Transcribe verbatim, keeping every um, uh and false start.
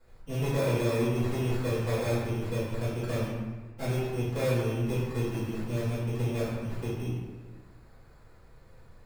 Ini keadaan disini sebagai bisa perhatikan alih kita yang hidup ke dirinya yang tidak mesti